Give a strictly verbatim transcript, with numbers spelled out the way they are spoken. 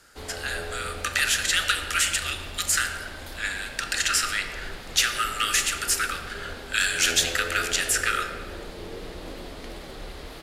Po pierwsze, chciałem Panią prosić o ocenę dotychczasowej działalności obecnego Rzecznika Praw Dziecka.